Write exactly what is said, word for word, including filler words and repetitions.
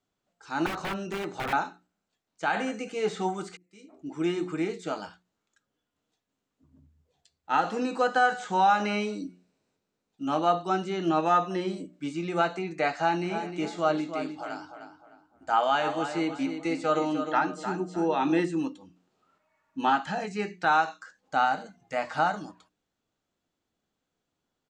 খানাখন্দে ভরা, চারিদিকে সবুজ খেতি, ঘুরে ঘুরে চলা। আধুনিকতার ছোঁয়া নেই নবাবগঞ্জে, নবাব নেই, বিজলি বাতির দেখা নেই, কেশোয়ালিতে ভরা। দাওয়ায় বসে বিদ্যে চরণ টানছে রূপো আমেজ মতন, মাথায় যে টাক তার দেখার মতো।